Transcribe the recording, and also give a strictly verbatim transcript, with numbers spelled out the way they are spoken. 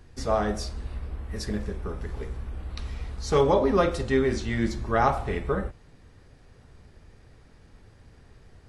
Sides, it's going to fit perfectly. So what we like to do is use graph paper.